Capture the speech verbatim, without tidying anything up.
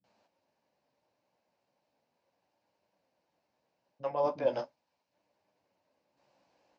Não vale a pena.